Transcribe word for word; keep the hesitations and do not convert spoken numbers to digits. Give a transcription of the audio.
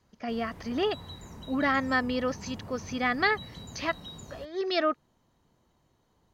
एका यात्रीले उडानमा मेरो सिटको सिरानमा ठ्याक्कै मेरो